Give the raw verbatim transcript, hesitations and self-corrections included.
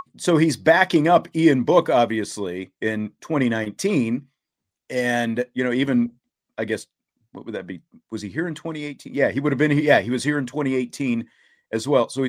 So he's backing up Ian Book, obviously, in twenty nineteen. And, you know, even, I guess, what would that be? Was he here in twenty eighteen? Yeah, he would have been. Yeah, he was here in twenty eighteen as well. So